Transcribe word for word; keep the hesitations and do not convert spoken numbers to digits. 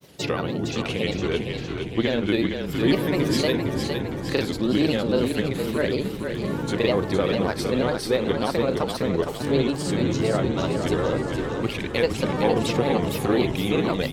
Strong, she can't do it. We're gonna do three things because we're leading a little thing three. So be able to do it in like then we're not going to top ten with three, two, zero, nine, zero. Which is everything on strong three again.